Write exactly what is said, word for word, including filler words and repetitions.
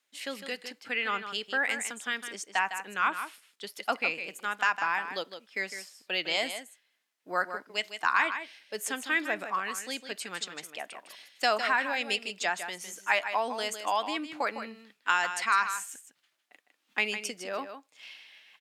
It feels, feels good, good to put it on paper, paper and sometimes, sometimes is that's, that's enough. enough. Just, to, okay, okay, it's, it's not, not that bad. bad. Look, Look here's, here's what it is. is. Work, work with, with that. that. But sometimes, sometimes I've honestly put too much in my schedule. So, so how, how do I make adjustments? adjustments? I, I'll list all the important uh, tasks I need to do.